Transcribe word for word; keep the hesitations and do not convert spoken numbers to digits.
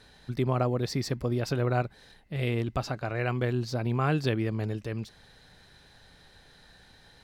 Última hora a veure si se podia celebrar eh, el passacarrera amb els animals, evidentment el temps